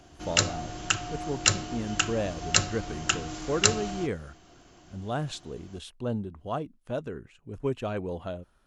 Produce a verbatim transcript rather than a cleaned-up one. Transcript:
fallout, which will keep me in bread and dripping for a quarter of a year. And lastly, the splendid white feathers with which I will have